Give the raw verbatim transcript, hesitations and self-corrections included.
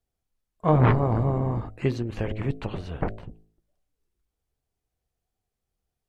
Ah ah ah, izem terkeb-it tɣezalt.